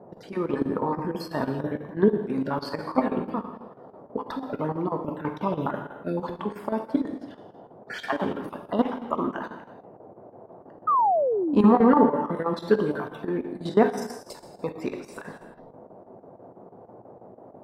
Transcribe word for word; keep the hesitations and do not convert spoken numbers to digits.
teori om hur celler kan utbilda sig själva och talar om något han kallar autofagi, självätande. I många år har jag studerat hur gäst beter sig.